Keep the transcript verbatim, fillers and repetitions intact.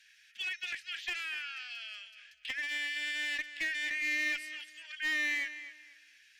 Põe dois no chão. Que que é isso, Folia?